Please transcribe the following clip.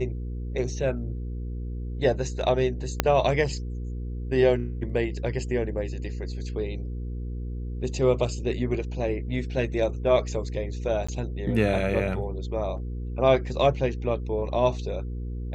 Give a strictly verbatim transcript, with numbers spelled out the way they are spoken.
it's um yeah the st- I mean the start I guess the only made I guess the only major difference between the two of us is that you would have played you've played the other Dark Souls games first, haven't you? And, yeah, and Bloodborne yeah. as well. And I because I played Bloodborne after